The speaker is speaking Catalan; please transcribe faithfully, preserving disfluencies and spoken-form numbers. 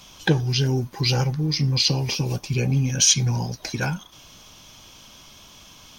Que goseu oposar-vos no sols a la tirania sinó al tirà?